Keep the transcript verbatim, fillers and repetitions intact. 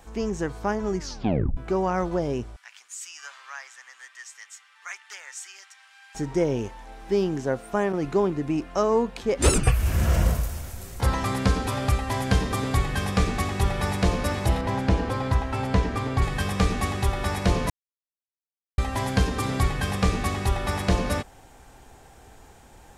things are finally starting to go our way. I can see the horizon in the distance. Right there, see it? Today, things are finally going to be okay.